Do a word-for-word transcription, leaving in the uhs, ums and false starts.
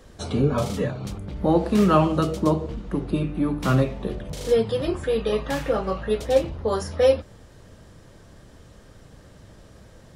Still up there. Working round the clock to keep you connected. We are giving free data to our prepaid, postpaid